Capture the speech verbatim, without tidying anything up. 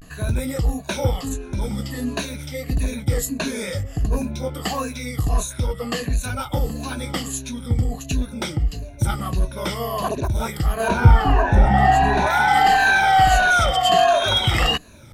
Хааны үхор өмдөн дэлхийг тэргээсэн бэ. Өмд хоёрыг хослоод мэрэг санаа ухааныг үсчүүлэн мөхчүүлэн санаа бодлоо. Хоёр гараа